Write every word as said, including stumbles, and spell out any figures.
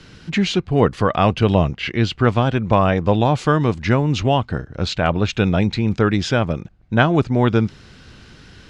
Major support for Out to Lunch is provided by the law firm of Jones Walker, established in nineteen thirty-seven, now with more than